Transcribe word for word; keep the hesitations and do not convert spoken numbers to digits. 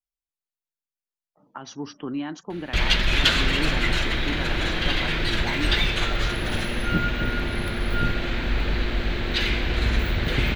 Els bostonians congregats recolliren la sortida de les tropes britàniques a la ciutat.